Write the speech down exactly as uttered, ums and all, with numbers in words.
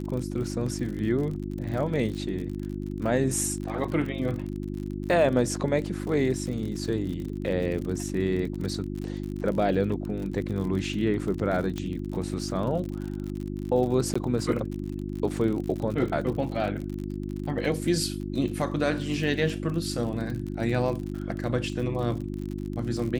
construção civil, realmente. Mas... Água pro vinho. É, mas como é que foi, assim, isso aí? É, você começou trabalhando com tecnologia e foi pra área de construção? Ou você começou... Foi. Na... Ou foi o contrário? Foi, foi o contrário. Eu fiz faculdade de engenharia de produção, né? Aí ela acaba te dando uma, uma visão bem